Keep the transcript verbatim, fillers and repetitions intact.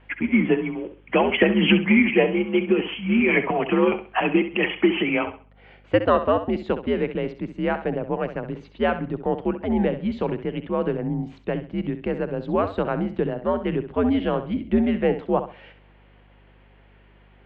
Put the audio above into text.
puis des animaux. Donc, ça nous oblige d'aller négocier un contrat avec la S P C A. Cette entente mise sur pied avec la S P C A afin d'avoir un service fiable de contrôle animalier sur le territoire de la municipalité de Casabazois sera mise de l'avant dès le premier janvier deux mille vingt-trois.